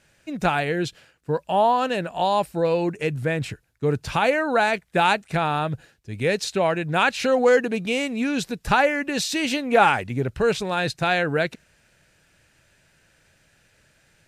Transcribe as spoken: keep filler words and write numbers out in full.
tires for on and off-road adventure. Go to Tire Rack dot com to get started. Not sure where to begin? Use the Tire Decision Guide to get a personalized tire rec.